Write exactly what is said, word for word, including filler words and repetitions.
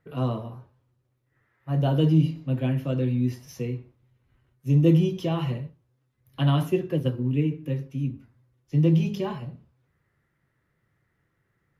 uh, my dadaji, my grandfather, he used to say, जिंदगी क्या है अनासिर का ज़बूरे तरतीब. जिंदगी क्या है